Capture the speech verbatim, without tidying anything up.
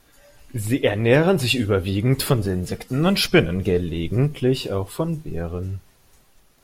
Sie ernähren sich überwiegend von Insekten und Spinnen, gelegentlich auch von Beeren.